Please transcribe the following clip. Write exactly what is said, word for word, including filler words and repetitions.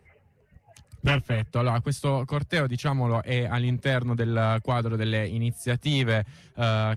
Perfetto, allora questo corteo, diciamolo, è all'interno del quadro delle iniziative eh,